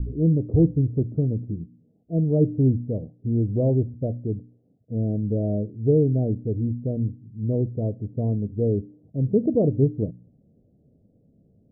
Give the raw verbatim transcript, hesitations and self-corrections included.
in the coaching fraternity, and rightfully so. He is well respected, and uh, very nice that he sends notes out to Sean McVay. And think about it this way.